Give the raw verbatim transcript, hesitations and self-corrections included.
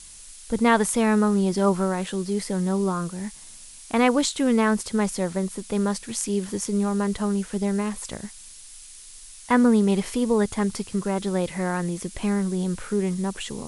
But now the ceremony is over, I shall do so no longer, and I wish to announce to my servants that they must receive the Signor Montoni for their master." Emily made a feeble attempt to congratulate her on these apparently imprudent nuptials.